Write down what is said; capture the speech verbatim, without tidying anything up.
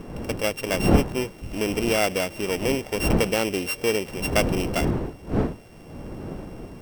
Pentru același lucru, mândria de a fi român cu o sută de ani de istorie în Statele Unite.